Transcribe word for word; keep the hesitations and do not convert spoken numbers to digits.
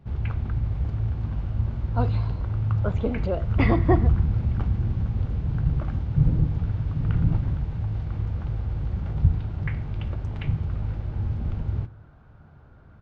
Okay, let's get into it.